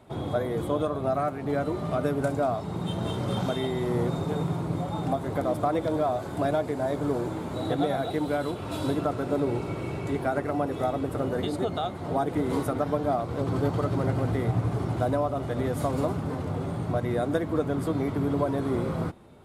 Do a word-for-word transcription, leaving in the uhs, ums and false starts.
మరి సోదరుడు నరహరి రెడ్డి గారు, అదేవిధంగా మరి మాకు ఇక్కడ స్థానికంగా మైనార్టీ నాయకులు ఎంఏ హకీం గారు, మిగతా పెద్దలు ఈ కార్యక్రమాన్ని ప్రారంభించడం జరిగింది. వారికి ఈ సందర్భంగా హృదయపూర్వకమైనటువంటి ధన్యవాదాలు తెలియజేస్తూ ఉన్నాం. మరి అందరికీ కూడా తెలుసు నీటి విలువ అనేది